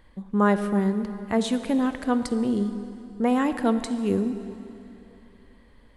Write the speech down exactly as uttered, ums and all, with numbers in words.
My friend, as you cannot come to me, may I come to you?